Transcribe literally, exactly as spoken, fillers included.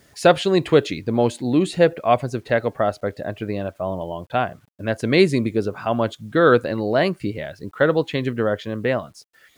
Exceptionally twitchy, the most loose-hipped offensive tackle prospect to enter the N F L in a long time. And that's amazing because of how much girth and length he has. Incredible change of direction and balance.